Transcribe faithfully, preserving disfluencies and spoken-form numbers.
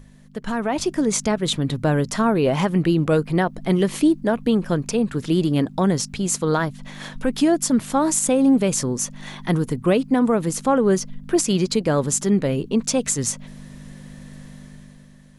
The piratical establishment of Barataria having been broken up, and Lafitte, not being content with leading an honest, peaceful life, procured some fast-sailing vessels, and with a great number of his followers proceeded to Galveston Bay in Texas.